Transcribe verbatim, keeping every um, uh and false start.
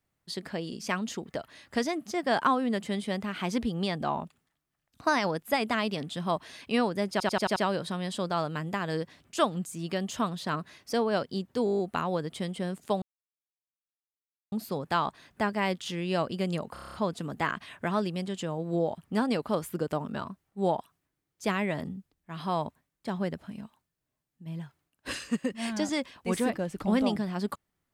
是可以相处的。可是这个奥运的圈圈它还是平面的哦。后来我再大一点之后，因为我在交交交友上面受到了蛮大的重击跟创伤，所以我有一度把我的圈圈封封锁到大概只有一个纽扣这么大，然后里面就只有我，你知道纽扣有四个洞有没有？我、家人，然后教会的朋友，没了。就是我就会我会宁可它是